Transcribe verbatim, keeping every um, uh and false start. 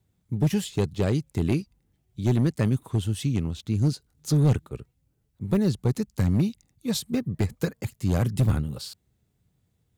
بہٕ چھُس یَتھ جایہِ تیلی ییلہِ مےٚ تمہِ خصوٗصی یونیورسٹی ہٕنز ژٲر کٔر بنسبتہِ تمہِ یۅس مےٚ بہتر اختیار دِوان ٲس۔